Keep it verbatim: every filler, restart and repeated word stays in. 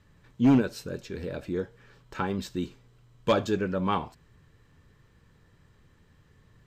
units that you have here times the budgeted amount.